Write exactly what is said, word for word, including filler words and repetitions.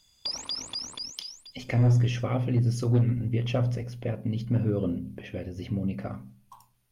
Ich kann das Geschwafel dieses sogenannten Wirtschaftsexperten nicht mehr hören, beschwerte sich Monika.